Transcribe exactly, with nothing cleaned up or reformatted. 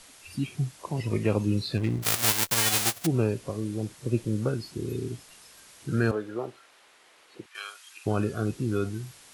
Si, quand je regarde une série, bon, je vais pas regarder beaucoup, mais par exemple Breaking Bad, c'est le meilleur exemple. C'est que, bon, allez, un épisode,